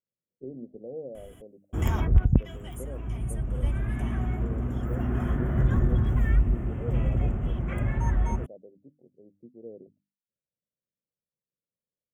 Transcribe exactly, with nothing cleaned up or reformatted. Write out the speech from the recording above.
eelmisel hooajal olid tipud ei figureerinud.